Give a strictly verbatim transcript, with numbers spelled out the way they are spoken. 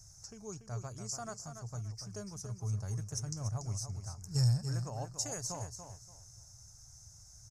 틀고 있다가 일산화탄소가 유출된 것으로 보인다 이렇게 설명을 하고 있습니다. 예. 원래 그 업체에서